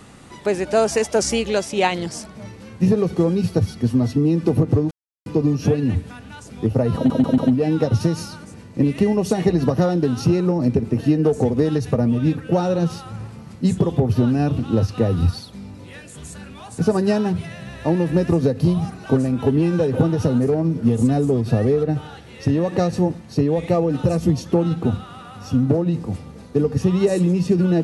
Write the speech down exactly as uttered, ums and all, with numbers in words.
pues de todos estos siglos y años. Dicen los cronistas que su nacimiento fue producto de un sueño de Fray Julián Garcés, en el que unos ángeles bajaban del cielo entretejiendo cordeles para medir cuadras y proporcionar las calles. Esa mañana, a unos metros de aquí, con la encomienda de Juan de Salmerón y Hernaldo de Saavedra, se llevó a cabo, se llevó a cabo el trazo histórico, simbólico, de lo que sería el inicio de una